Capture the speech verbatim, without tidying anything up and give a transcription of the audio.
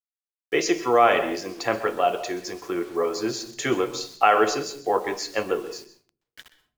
Basic varieties in temperate latitudes include roses, tulips, irises, orchids, and lilies.